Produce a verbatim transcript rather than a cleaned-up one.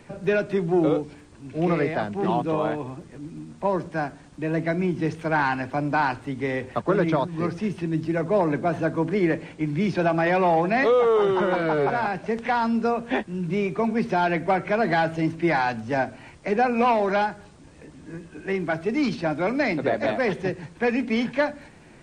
della tivù, uh, uno dei tanti, appunto, noto, eh. porta delle camicie strane, fantastiche, ma quelle grossissime giracolle, quasi a coprire il viso da maialone, uh. sta cercando di conquistare qualche ragazza in spiaggia. Ed allora le infastidisce naturalmente, beh, beh. e queste per ripicca